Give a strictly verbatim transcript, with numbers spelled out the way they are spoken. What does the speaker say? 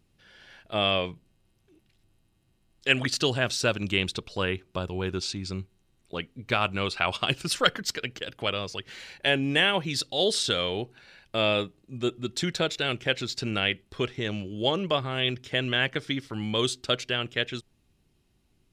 Uh, and we still have seven games to play, by the way, this season. Like, God knows how high this record's going to get, quite honestly. And now he's also, uh, the, the two touchdown catches tonight put him one behind Ken McAfee for most touchdown catches